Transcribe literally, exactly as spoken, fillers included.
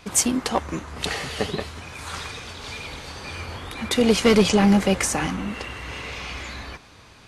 Medizin toppen. Natürlich werde ich lange weg sein.